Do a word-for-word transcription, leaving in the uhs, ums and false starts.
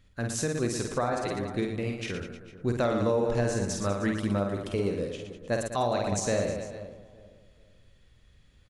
I'm simply surprised at your good nature. With our low peasants, Mavriki Mavrikevich. That's all I can say.